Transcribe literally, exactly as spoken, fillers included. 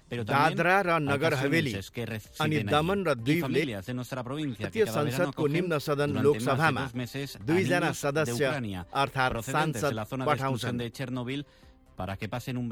दादरा र नगर हवेली अनि दमन र दीवले भारतीय संसदको निम्न सदन लोकसभामा दुईजना सदस्य अर्थात् सांसद पठाउँछन्।